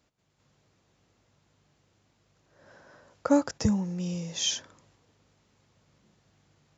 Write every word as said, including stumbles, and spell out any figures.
как ты умеешь